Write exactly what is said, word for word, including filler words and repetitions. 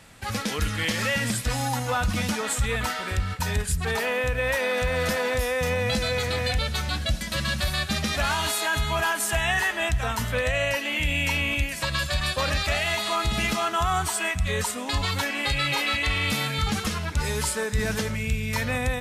Porque eres tú a quien yo siempre esperé. Gracias por hacerme tan feliz, porque contigo no sé qué sufrir. Ese día de mi enemigo